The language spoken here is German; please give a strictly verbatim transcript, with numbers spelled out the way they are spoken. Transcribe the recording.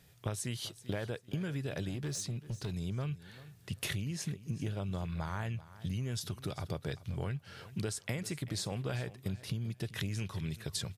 Was ich leider immer wieder erlebe, sind Unternehmen, die Krisen in ihrer normalen Linienstruktur abarbeiten wollen und als einzige Besonderheit ein Team mit der Krisenkommunikation